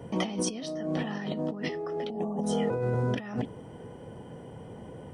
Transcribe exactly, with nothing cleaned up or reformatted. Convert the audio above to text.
Это одежда про любовь к природе, про